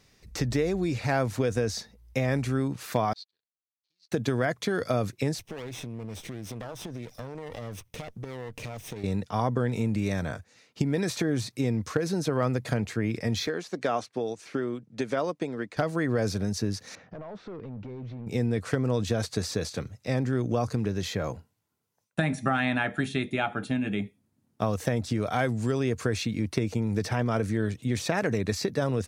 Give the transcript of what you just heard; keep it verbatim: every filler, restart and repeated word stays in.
Today we have with us Andrew Foster, the director of Inspiration Ministries and also the owner of Cupbearer Cafe in Auburn, Indiana. He ministers in prisons around the country and shares the gospel through developing recovery residences and also engaging in the criminal justice system. Andrew, welcome to the show. Thanks, Brian. I appreciate the opportunity. Oh, thank you. I really appreciate you taking the time out of your, your Saturday to sit down with